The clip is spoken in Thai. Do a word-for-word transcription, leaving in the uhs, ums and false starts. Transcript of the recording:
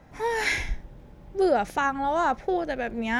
เบื่อฟังแล้วอ่ะพูดแต่แบบเนี้ย